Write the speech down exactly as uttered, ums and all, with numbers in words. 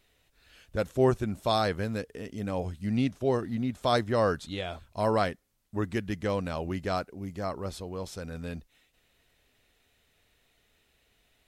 That fourth and five, and the you know you need four, you need five yards. Yeah. All right, we're good to go now. We got we got Russell Wilson, and then